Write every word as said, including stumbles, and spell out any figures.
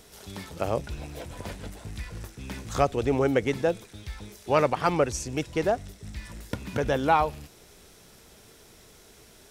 اهو. الخطوه دي مهمه جدا. وانا بحمر السميد كده بدلعه